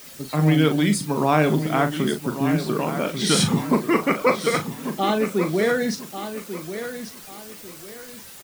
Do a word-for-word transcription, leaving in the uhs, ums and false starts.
I mean, at least Mariah was actually a producer on that show. Honestly, where is honestly where is honestly where is